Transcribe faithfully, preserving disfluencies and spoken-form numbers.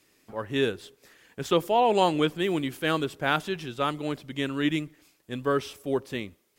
are His. And so follow along with me when you found this passage as I'm going to begin reading in verse fourteen.